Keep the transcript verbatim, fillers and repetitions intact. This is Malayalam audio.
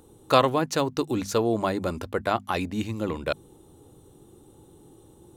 കർവാ ചൗത്ത് ഉത്സവവുമായി ബന്ധപ്പെട്ട ഐതിഹ്യങ്ങളുണ്ട്.